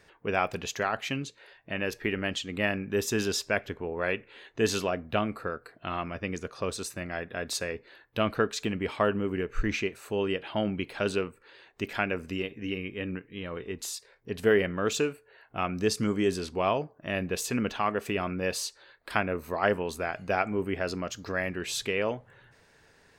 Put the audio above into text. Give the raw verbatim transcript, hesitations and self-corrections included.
without the distractions. And as Peter mentioned again, this is a spectacle, right? This is like Dunkirk, um, I think is the closest thing I'd, I'd say. Dunkirk's going to be a hard movie to appreciate fully at home because of the kind of the, the in, you know, it's it's very immersive. Um, this movie is as well. And the cinematography on this kind of rivals that. That movie has a much grander scale.